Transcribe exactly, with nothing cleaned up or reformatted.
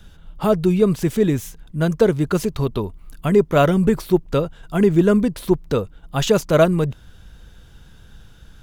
हा दुय्यम सिफिलीस नंतर विकसित होतो आणि प्रारंभिक सुप्त आणि विलंबित सुप्त अशा स्तरांमध्ये.